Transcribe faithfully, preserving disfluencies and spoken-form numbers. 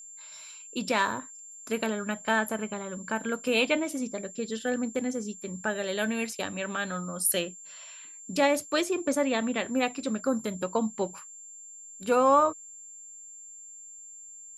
y ya, regalarle una casa, regalarle un carro, lo que ella necesita, lo que ellos realmente necesiten, pagarle la universidad a mi hermano, no sé. Ya después sí empezaría a mirar, mira que yo me contento con poco. Yo